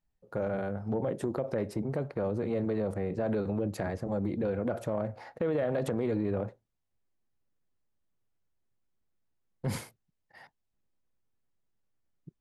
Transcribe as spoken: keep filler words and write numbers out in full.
ờ, bố mẹ chu cấp tài chính các kiểu, tự nhiên bây giờ phải ra đường bươn trải xong rồi bị đời nó đập cho ấy. Thế bây giờ em đã chuẩn bị được gì rồi?